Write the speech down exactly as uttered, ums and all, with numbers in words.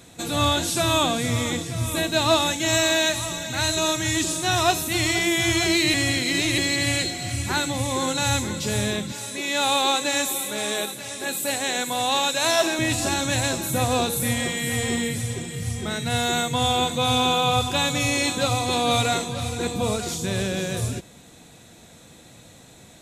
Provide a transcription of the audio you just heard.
تو شاهی صدای منو میشناسی، همونم که میاد اسمت مثل مادر میشم احساسی. منم آقا غمی دارم به پشت